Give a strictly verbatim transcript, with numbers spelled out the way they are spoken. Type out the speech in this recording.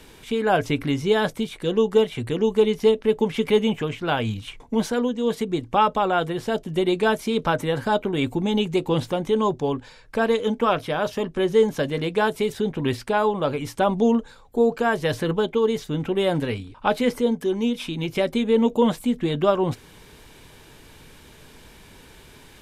ceilalți ecleziastici, călugări și călugărițe, precum și credincioși laici. Un salut deosebit Papa l-a adresat delegației Patriarhatului Ecumenic de Constantinopol, care întoarce astfel prezența delegației Sfântului Scaun la Istanbul cu ocazia sărbătorii Sfântului Andrei. Aceste întâlniri și inițiative nu constituie doar un